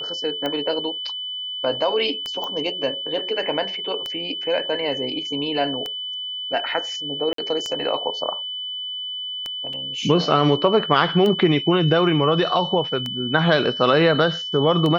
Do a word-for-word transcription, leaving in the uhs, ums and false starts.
خسرت، نابولي تاخده. فالدوري سخن جدا. غير كده كمان في تو- في فرق تانية زي اي سي ميلان و... لا، حاسس ان الدوري الايطالي السنه دي اقوى بصراحه. يعني مش بص انا متفق معاك، ممكن يكون الدوري المره دي اقوى في الناحيه الايطاليه، بس برضه